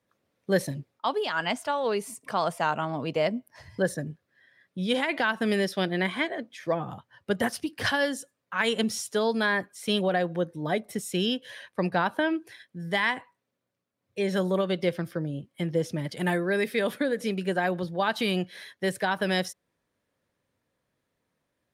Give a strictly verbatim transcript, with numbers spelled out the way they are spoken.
Listen. I'll be honest. I'll always call us out on what we did. Listen. You had Gotham in this one, and I had a draw. But that's because I am still not seeing what I would like to see from Gotham. That is a little bit different for me in this match. And I really feel for the team because I was watching this Gotham F C